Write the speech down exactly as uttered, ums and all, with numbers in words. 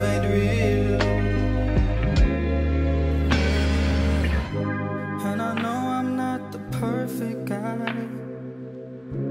made real. And I know I'm not the perfect guy,